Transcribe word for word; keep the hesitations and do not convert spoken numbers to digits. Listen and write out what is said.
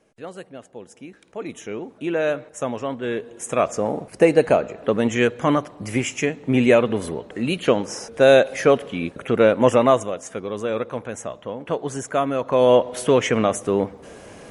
Związek Miast Polskich policzył, ile samorządy stracą w tej dekadzie. To będzie ponad dwieście miliardów złotych. Licząc te środki, które można nazwać swego rodzaju rekompensatą, to uzyskamy około sto osiemnaście